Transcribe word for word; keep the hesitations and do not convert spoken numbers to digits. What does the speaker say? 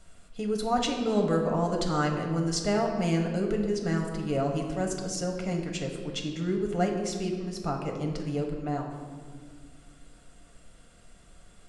He was watching Milburgh all the time, and when the stout man opened his mouth to yell, he thrust a silk handkerchief, which he drew with lightning speed from his pocket, into the open mouth.